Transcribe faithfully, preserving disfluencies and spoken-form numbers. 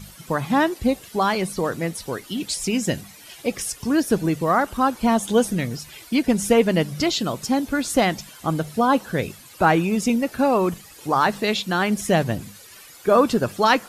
for hand-picked fly assortments for each season. Exclusively for our podcast listeners, you can save an additional ten percent on the Fly Crate by using the code fly fish ninety-seven. Go to the fly